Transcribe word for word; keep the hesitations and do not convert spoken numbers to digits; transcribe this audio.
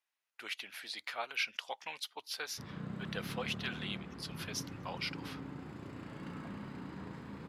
Durch den physikalischen Trocknungsprozess wird der feuchte Lehm zum festen Baustoff.